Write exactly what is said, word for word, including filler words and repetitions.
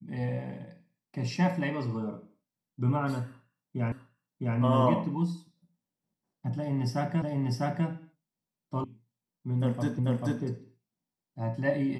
آه، كشاف لعيبه صغيره، بمعنى يعني يعني لو جيت اه تبص هتلاقي ان ساكا هتلاقي ان ساكا طالب من ارتيتا من ارتيتا ارتيتا. هتلاقي